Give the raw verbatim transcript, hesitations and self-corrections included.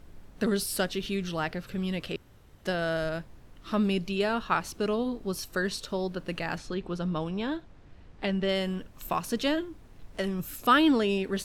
there was such a huge lack of communication. The Hamidiya hospital was first told that the gas leak was ammonia, and then phosphagen, and finally